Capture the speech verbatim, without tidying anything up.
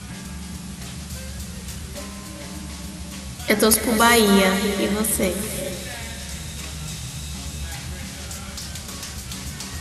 Eu torço pro Bahia. E você?